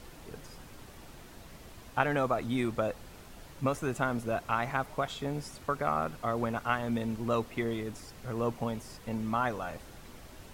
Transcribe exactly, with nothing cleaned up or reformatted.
It's, I don't know about you, but most of the times that I have questions for God are when I am in low periods or low points in my life.